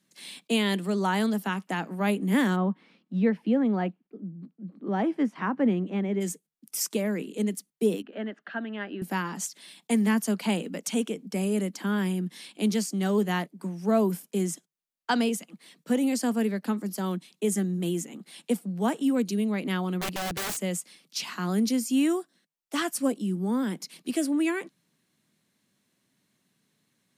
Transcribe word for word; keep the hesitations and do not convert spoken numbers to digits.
and rely on the fact that right now you're feeling like life is happening and it is scary and it's big and it's coming at you fast, and that's okay. But take it day at a time and just know that growth is amazing. Putting yourself out of your comfort zone is amazing. If what you are doing right now on a regular basis challenges you, that's what you want. Because when we aren't